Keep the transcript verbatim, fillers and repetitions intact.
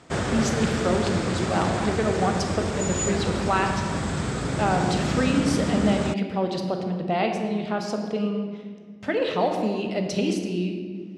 easily frozen as well. You're going to want to put them in the freezer flat um, to freeze, and then you can probably just put them into bags, and then you have something pretty healthy and tasty